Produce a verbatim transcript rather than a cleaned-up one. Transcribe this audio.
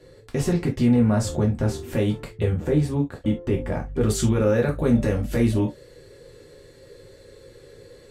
es el que tiene más cuentas fake en Facebook y T K, pero su verdadera cuenta en Facebook